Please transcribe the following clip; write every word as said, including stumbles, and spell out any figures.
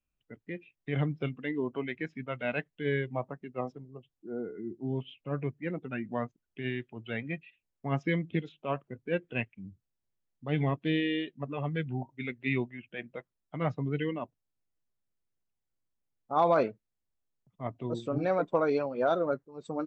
करके फिर हम चल पड़ेंगे ऑटो लेके सीधा डायरेक्ट माता के जहाँ से मतलब अ, वो स्टार्ट होती है ना चढ़ाई, वहां पे पहुंच जाएंगे। वहां से हम फिर स्टार्ट करते हैं ट्रैकिंग। भाई वहां पे मतलब हमें भूख भी लग गई होगी उस टाइम तक, है ना, समझ रहे हो ना आप? हाँ भाई। हाँ तो बस भूख सुनने में लग। थोड़ा ये हूँ यार, मैं तुम्हें समझ